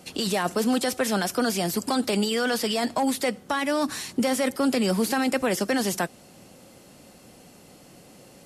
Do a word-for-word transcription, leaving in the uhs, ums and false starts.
Y ya pues muchas personas conocían su contenido, lo seguían, o usted paró de hacer contenido justamente por eso que nos está